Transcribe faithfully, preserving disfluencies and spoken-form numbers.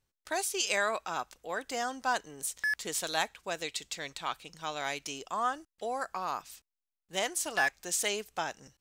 Press the arrow up or down buttons to select whether to turn Talking Caller I D on or off. Then select the Save button.